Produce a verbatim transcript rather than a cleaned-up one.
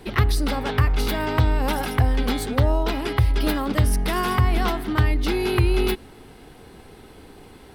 The actions of the actions, walking on the sky of my dreams.